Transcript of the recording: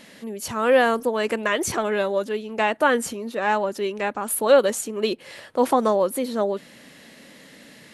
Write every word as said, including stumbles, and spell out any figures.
女强人作为一个男强人，我就应该断情绝爱，我就应该把所有的心力都放到我自己身上。我